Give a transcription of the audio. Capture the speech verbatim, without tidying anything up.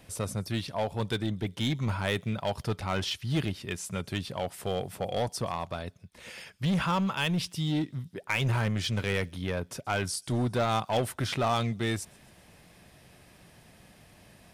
Dass das natürlich auch unter den Begebenheiten auch total schwierig ist, natürlich auch vor, vor Ort zu arbeiten. Wie haben eigentlich die Einheimischen reagiert, als du da aufgeschlagen bist?